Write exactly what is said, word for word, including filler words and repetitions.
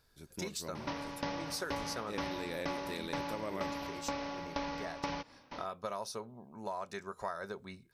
Teach them. I mean, certainly some of them. Uh, but also, law did require that we